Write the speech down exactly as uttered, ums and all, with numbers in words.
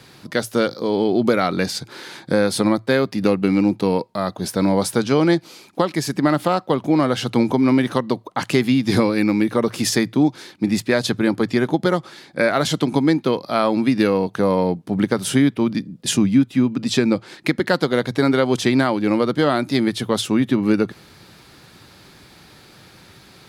Podcast Uber Alles. Eh, sono Matteo, ti do il benvenuto a questa nuova stagione. Qualche settimana fa qualcuno ha lasciato un commento, non mi ricordo a che video e non mi ricordo chi sei tu, mi dispiace, prima o poi ti recupero, eh, ha lasciato un commento a un video che ho pubblicato su YouTube, su YouTube dicendo che peccato che la catena della voce in audio non vada più avanti, e invece qua su YouTube vedo che